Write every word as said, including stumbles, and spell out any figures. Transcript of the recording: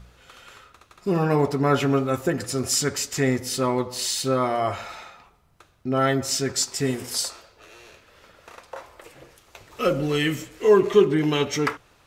I don't know what the measurement, I think it's in sixteenths, so it's uh, nine sixteenths, I believe, or it could be metric.